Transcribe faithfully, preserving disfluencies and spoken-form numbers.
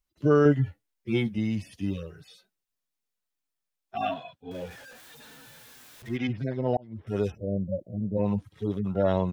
Pittsburgh A D Steelers. Oh, boy. A D's not going to want me for this one, but I'm going with Cleveland Browns.